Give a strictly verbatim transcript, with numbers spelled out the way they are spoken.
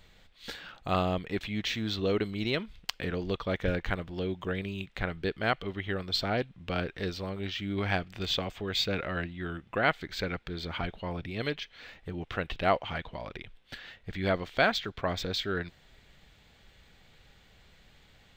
Um, if you choose low to medium, it'll look like a kind of low grainy kind of bitmap over here on the side, but as long as you have the software set or your graphics set up as a high quality image, it will print it out high quality. If you have a faster processor and